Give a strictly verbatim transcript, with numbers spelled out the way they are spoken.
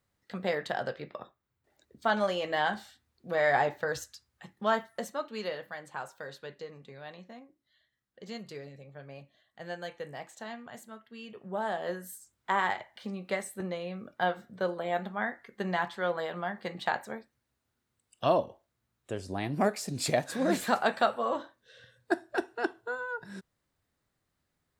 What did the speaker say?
compared to other people. Funnily enough, where I first, well, I, I smoked weed at a friend's house first, but didn't do anything. It didn't do anything for me. And then like the next time I smoked weed was at, can you guess the name of the landmark, the natural landmark in Chatsworth? Oh, there's landmarks in Chatsworth? A couple.